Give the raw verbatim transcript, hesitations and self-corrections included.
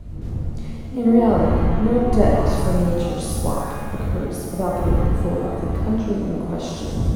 In reality, no debt for nature's swap occurs without the approval of the country in question.